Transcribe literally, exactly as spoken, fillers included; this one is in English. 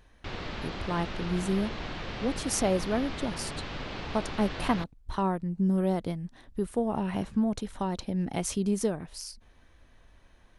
replied the vizier. "What you say is very just, but I cannot pardon Noureddin before I have mortified him as he deserves."